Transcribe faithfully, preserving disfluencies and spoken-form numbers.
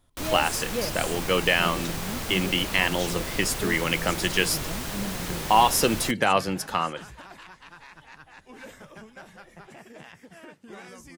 classics yes. that will go down in the annals of history when it comes to just awesome two thousands comedy.